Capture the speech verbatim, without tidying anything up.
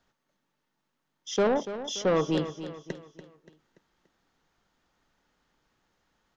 Yo, Yogi.